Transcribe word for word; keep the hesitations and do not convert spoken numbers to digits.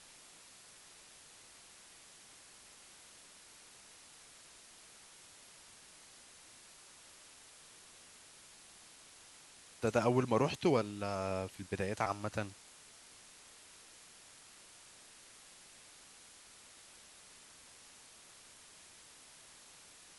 ده ده اول ما روحته ولا في البدايات عامة؟